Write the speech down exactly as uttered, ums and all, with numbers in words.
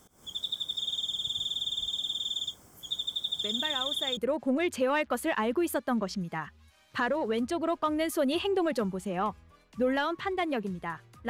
왼발 아웃사이드로 공을 제어할 것을 알고 있었던 것입니다. 바로 왼쪽으로 꺾는 소니 행동을 좀 보세요. 놀라운 판단력입니다.